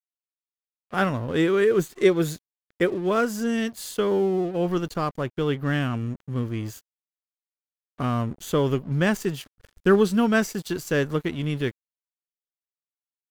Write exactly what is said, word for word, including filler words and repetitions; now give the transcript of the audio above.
I don't know. It, it was it was it wasn't so over the top like Billy Graham movies. Um, so the message, there was no message that said, "Look, at you need to